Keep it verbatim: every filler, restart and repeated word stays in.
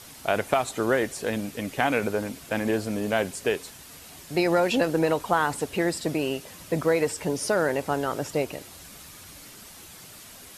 at a faster rate in, in Canada than, than it is in the United States. The erosion of the middle class appears to be the greatest concern, if I'm not mistaken.